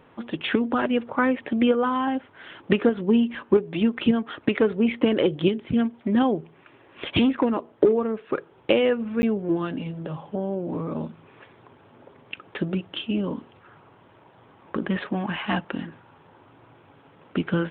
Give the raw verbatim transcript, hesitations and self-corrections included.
the true body of Christ to be alive because we rebuke him, because we stand against him. No. He's going to order for everyone in the whole world to be killed. But this won't happen because